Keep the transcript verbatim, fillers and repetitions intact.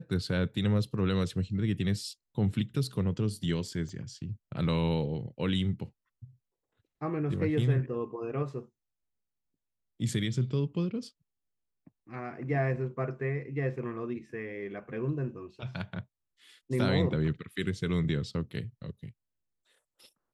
o sea, tiene más problemas. Imagínate que tienes conflictos con otros dioses y así, a lo Olimpo. A menos ¿Te que yo sea imaginas? el todopoderoso. ¿Y serías el todopoderoso? Ah, ya eso es parte, ya eso no lo dice la pregunta, entonces. Ni Está bien, está modo. bien, prefieres ser un dios. Ok, ok.